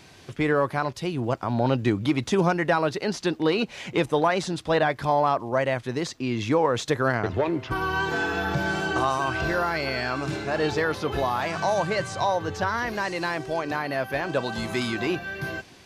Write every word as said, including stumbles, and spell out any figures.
Peter O'Connell, I'll tell you what I'm going to do. Give you two hundred dollars instantly if the license plate I call out right after this is yours. Stick around. One, two. Oh, here I am. That is Air Supply. All hits all the time. ninety-nine point nine F M, W V U D.